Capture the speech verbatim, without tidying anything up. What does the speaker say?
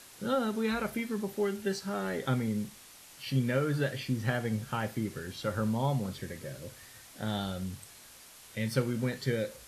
oh, have we had a fever before this high? I mean, she knows that she's having high fevers, so her mom wants her to go. Um, and so we went to